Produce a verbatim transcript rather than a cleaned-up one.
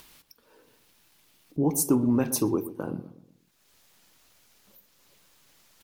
What's the matter with them?